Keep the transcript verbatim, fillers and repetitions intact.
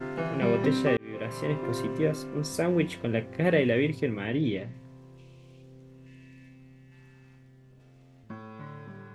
Una botella de vibraciones positivas, un sándwich con la cara de la Virgen María.